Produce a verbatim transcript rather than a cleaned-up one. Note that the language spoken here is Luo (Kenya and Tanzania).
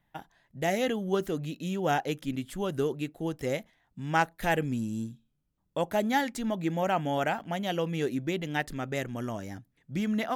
daher wuotho gi iwa e kind chuodho gi kuthe mak kar miyi. Ok anyal timo gimoro amora manyalo miyo ibed ng'at maber moloya. Bim ne